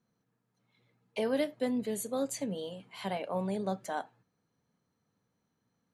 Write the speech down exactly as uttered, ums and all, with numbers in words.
It would have been visible to me had I only looked up.